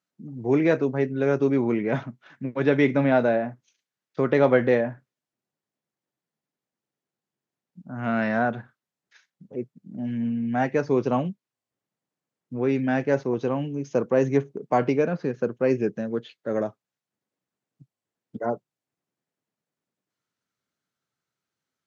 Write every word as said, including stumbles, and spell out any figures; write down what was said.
भूल गया तू भाई, लग रहा तू भी भूल गया। मुझे अभी एकदम याद आया। छोटे का बर्थडे है। हाँ यार। एक, हम्म, मैं क्या सोच रहा हूँ, वही मैं क्या सोच रहा हूँ, सरप्राइज गिफ्ट पार्टी करें, उसे सरप्राइज देते हैं कुछ तगड़ा। यार